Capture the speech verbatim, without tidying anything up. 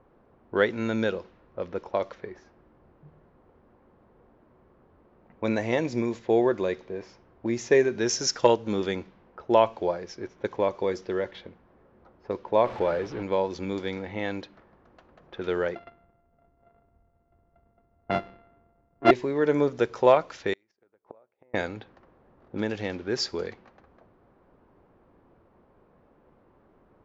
right in the middle of the clock face. When the hands move forward like this, we say that this is called moving clockwise. It's the clockwise direction. So clockwise involves moving the hand to the right. If we were to move the clock face, or the clock hand, the minute hand this way,